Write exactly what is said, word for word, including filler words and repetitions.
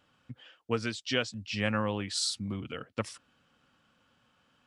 was it's just generally smoother. The